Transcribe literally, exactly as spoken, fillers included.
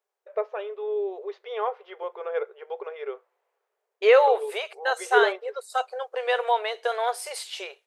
tá saindo o spin-off de Boku no Hero. De Boku no Hero. Eu o, vi que tá saindo, só que no primeiro momento eu não assisti.